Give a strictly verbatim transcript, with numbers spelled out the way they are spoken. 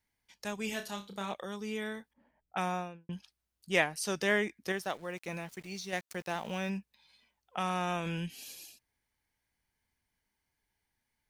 that we had talked about earlier. Um, yeah, so there there's that word again, aphrodisiac, for that one. Um,